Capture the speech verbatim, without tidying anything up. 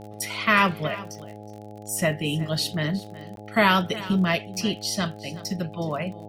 "Tablet," said the Englishman, proud that he might teach something to the boy.